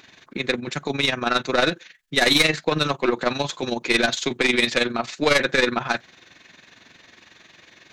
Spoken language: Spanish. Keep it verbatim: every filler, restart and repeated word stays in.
entre muchas comillas, más natural, y ahí es cuando nos colocamos como que la supervivencia del más fuerte, del más